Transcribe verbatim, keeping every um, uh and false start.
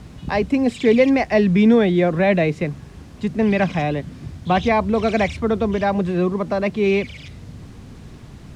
I think Australian में albino है ये और रेड आइसन, जितने मेरा ख्याल है। बाकी आप लोग अगर एक्सपर्ट हो तो मेरा मुझे ज़रूर बताना कि